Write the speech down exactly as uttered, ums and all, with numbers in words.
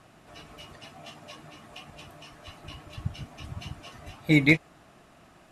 He did